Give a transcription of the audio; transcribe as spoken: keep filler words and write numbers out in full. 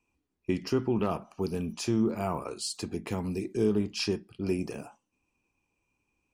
He tripled up within two hours to become the early chip leader.